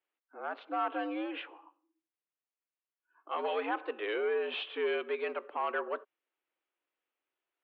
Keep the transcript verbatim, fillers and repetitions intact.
That's not unusual. Uh, what we have to do is to begin to ponder what